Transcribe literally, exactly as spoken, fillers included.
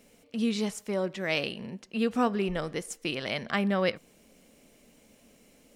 you just feel drained. You probably know this feeling. I know it.